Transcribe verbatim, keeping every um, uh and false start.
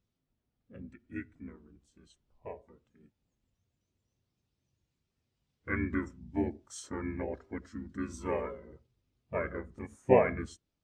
and ignorance is poverty. And if books are not what you desire, I have the finest